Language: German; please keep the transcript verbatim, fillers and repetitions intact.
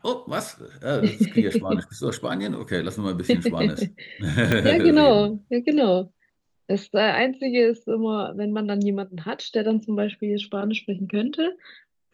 Oh, was? Ja, das klingt ja Spanisch. Bist du aus Spanien? Okay, lass uns mal ein bisschen Spanisch Ja, genau, reden. ja, genau. Das äh, Einzige ist immer, wenn man dann jemanden hat, der dann zum Beispiel Spanisch sprechen könnte,